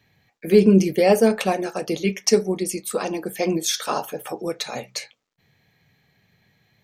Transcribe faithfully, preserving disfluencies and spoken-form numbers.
Wegen diverser kleinerer Delikte wurde sie zu einer Gefängnisstrafe verurteilt.